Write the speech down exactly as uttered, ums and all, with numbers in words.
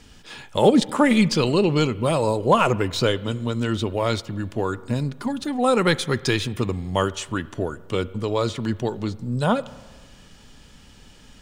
Always creates a little bit of, well, a lot of excitement when there's a WASDE report. And of course, I have a lot of expectation for the March report, but the WASDE report was not